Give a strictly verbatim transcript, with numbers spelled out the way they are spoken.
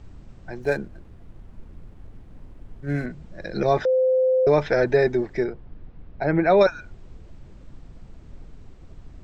عندنا. امم اللي هو في اللي هو في اعدادي وكده. انا من اول